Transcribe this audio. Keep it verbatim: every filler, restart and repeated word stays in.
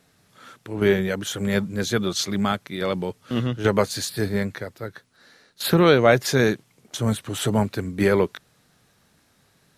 povie, aby som ne, nezjedol slimáky alebo uh-huh. žabacie stehienka. Tak syrové vajce svojím spôsobom ten bielok